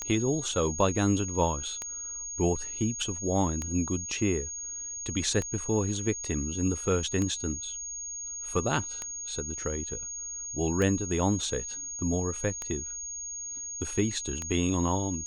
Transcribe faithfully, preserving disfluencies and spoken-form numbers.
He had also, by Gan's advice, brought heaps of wine and good cheer, to be set before his victims in the first instance. For that, said the traitor, will render the onset the more effective, the feasters being unarmed.